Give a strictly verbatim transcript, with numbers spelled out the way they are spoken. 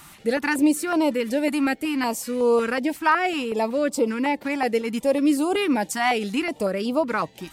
della trasmissione del giovedì mattina su Radio Fly. La voce non è quella dell'editore Misuri, ma c'è il direttore Ivo Brocchi.